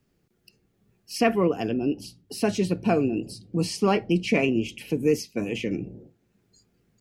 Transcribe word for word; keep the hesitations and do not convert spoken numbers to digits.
Several elements, such as opponents, were slightly changed for this version.